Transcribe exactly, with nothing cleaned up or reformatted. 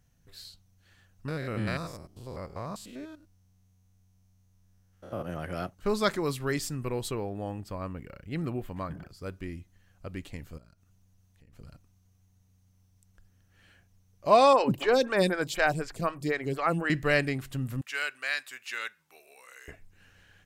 Maybe now, last year? Something like that. Feels like it was recent, but also a long time ago. Even The Wolf Among yeah. Us, I'd be, I'd be keen for that. Keen for that. Oh, Jerdman in the chat has come down. He goes, "I'm rebranding from from Jerdman to Jerd Boy."